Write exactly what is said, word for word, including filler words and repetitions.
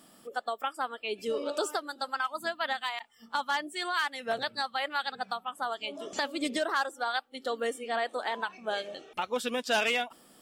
ketoprak sama keju. Terus teman-teman aku semua pada kayak, apaan sih lo, aneh banget ngapain makan ketoprak sama keju. Tapi jujur harus banget dicoba sih karena itu enak banget. Aku sebenarnya cari yang